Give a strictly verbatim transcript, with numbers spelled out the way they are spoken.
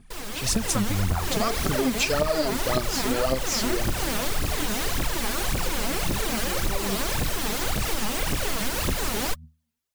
She said something about it. Ma cominciata, grazie.